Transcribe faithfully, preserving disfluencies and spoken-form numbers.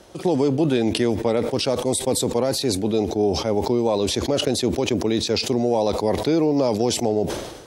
Житлових будинків. Перед початком спецоперації з будинку евакуювали всіх мешканців, потім поліція штурмувала квартиру на восьмому